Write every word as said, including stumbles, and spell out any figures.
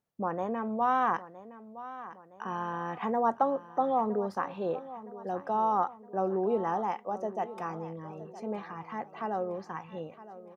หมอแนะนำว่าอ่าธนวัฒน์ต้องต้องลองดูสาเหตุแล้วก็เรารู้อยู่แล้วแหละว่าจะจัดการยังไงใช่ไหมคะถ้าถ้าเรารู้สาเหตุ